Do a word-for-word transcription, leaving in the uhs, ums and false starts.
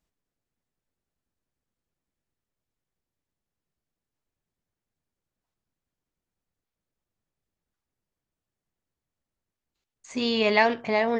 Sí, el, au- el álbum